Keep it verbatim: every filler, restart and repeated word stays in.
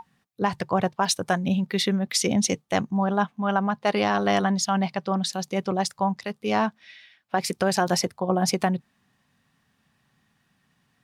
lähtökohdat vastata niihin kysymyksiin sitten muilla, muilla materiaaleilla, niin se on ehkä tuonut sellaista tietynlaista konkretiaa. Vaikka toisaalta sitten kun ollaan sitä nyt